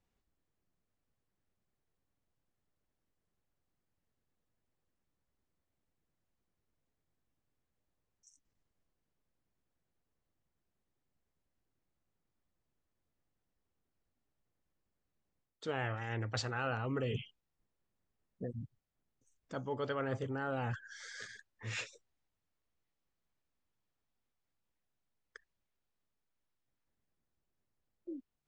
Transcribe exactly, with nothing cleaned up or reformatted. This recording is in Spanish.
Eh, bueno, no pasa nada, hombre. Tampoco te van a decir nada.